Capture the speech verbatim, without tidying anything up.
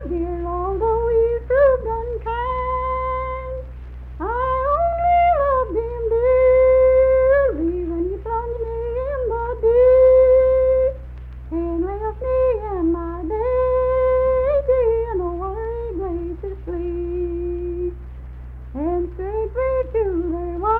Dear, although he proved unkind, I only loved him dearly when he plunged me in the deep and left me and my baby in a worried way to sleep. And straightway to their